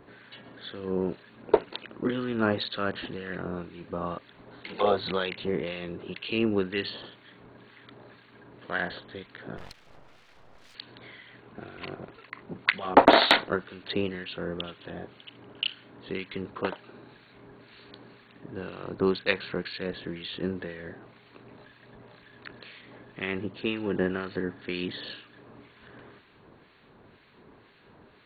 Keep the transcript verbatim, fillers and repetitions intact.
So, really nice touch there on the Buzz Lightyear, and he came with this plastic uh, uh, box or container. Sorry about that. So you can put the those extra accessories in there. And he came with another face